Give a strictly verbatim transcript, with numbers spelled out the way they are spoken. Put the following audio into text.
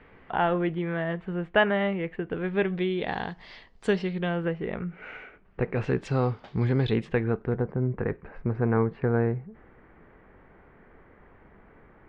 a uvidíme, co se stane, jak se to vyvrbí a co všechno zažijem. Tak asi co můžeme říct, tak za tohle ten trip jsme se naučili